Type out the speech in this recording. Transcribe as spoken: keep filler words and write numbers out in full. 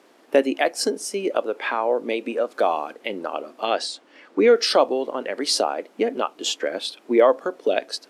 that the excellency of the power may be of God and not of us. We are troubled on every side, yet not distressed. We are perplexed,